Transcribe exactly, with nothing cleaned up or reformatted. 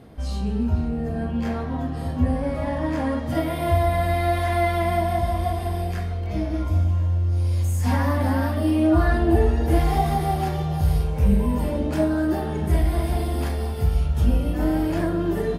지금 너 내 앞에 사랑이 왔는데 그댄 떠날 때 기회 없는데